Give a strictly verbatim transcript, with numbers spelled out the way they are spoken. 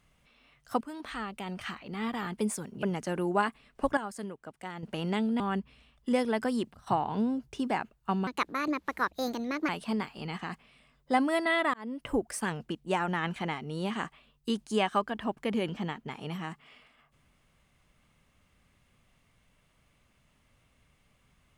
เขาพึ่งพาการขายหน้าร้านเป็นส่วนใหญ่คนอาจจะรู้ว่าพวกเราสนุกกับการไปนั่งนอนเลือกแล้วก็หยิบของที่แบบเอามากลับบ้านมาประกอบเองกันมากมายแค่ไหนนะคะและเมื่อหน้าร้านถูกสั่งปิดยาวนานขนาดนี้ค่ะอีเกียเขากระทบกระเทือนขนาดไหนนะคะ